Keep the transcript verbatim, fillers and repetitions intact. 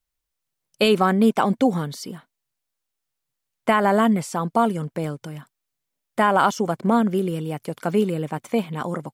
Ei vaan niitä on tuhansia. Täällä lännessä on paljon peltoja. Täällä asuvat maanviljelijät, jotka viljelevät vehnäorvoksia.